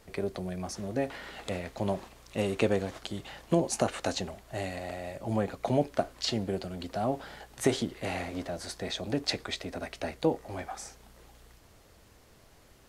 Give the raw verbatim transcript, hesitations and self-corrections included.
いけると思いますので、えー、この池部楽器のスタッフたちの、えー、思いがこもったチーンビルドのギターをぜひ、えー、ギターズステーションでチェックしていただきたいと思います。